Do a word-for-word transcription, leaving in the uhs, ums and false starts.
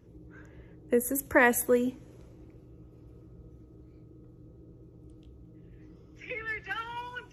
This is Presley. Taylor, don't!